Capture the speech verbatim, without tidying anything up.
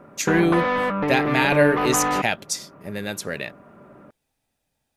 True, that matter is kept. And then that's where it ends.